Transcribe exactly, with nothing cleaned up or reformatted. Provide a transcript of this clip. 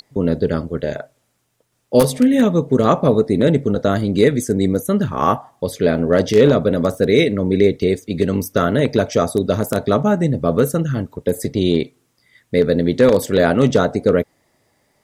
පුනදුරංගොඩ ඕස්ට්‍රේලියාව පුරා පවතින නිපුණතා හිඟය විසඳීම සඳහා ඕස්ට්‍රේලියානු රජය ලබන වසරේ නොමිලේ ටේෆ් ඉගෙනුම් ස්ථාන එක ලක්ෂ අසූ දහසක් ලබා දෙන බව සඳහන් කොට සිටී. මේ වන විට ඕස්ට්‍රේලියානු ජාතික